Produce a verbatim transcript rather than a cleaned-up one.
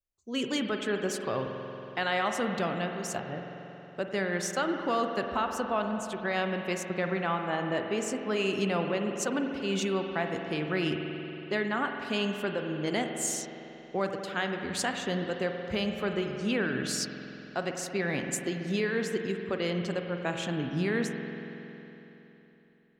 completely butcher this quote, and I also don't know who said it, but there's some quote that pops up on Instagram and Facebook every now and then that basically, you know, when someone pays you a private pay rate, they're not paying for the minutes or the time of your session, but they're paying for the years of experience, the years that you've put into the profession, the years